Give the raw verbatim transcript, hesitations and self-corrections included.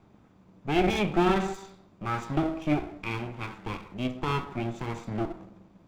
Baby girls must look cute and have that little princess look.